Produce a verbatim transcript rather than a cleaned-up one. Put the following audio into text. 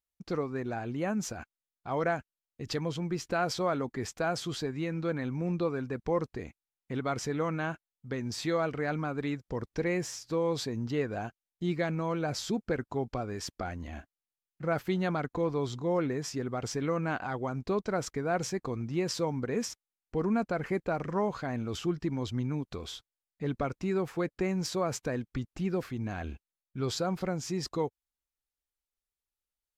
dentro de la alianza. Ahora, echemos un vistazo a lo que está sucediendo en el mundo del deporte. El Barcelona venció al Real Madrid por tres dos en Lleida y ganó la Supercopa de España. Rafinha marcó dos goles y el Barcelona aguantó tras quedarse con diez hombres por una tarjeta roja en los últimos minutos. El partido fue tenso hasta el pitido final. Los San Francisco